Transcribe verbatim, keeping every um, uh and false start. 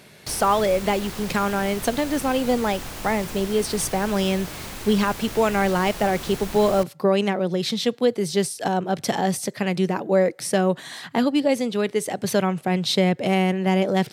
solid that you can count on. And sometimes it's not even like friends, maybe it's just family, and we have people in our life that are capable of growing that relationship with. It's just um, up to us to kind of do that work. So I hope you guys enjoyed this episode on friendship and that it left